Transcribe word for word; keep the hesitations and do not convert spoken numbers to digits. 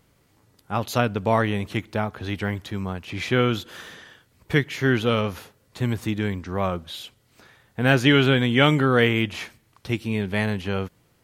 outside the bar getting kicked out because he drank too much. He shows pictures of Timothy doing drugs. And as he was in a younger age, taking advantage of